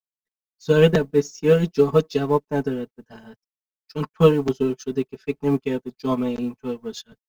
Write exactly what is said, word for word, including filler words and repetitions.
زاره در بسیاری جاها جواب ندارد بدهد، چون طوری بزرگ شده که فکر نمی‌کرده جامعه اینطور باشد.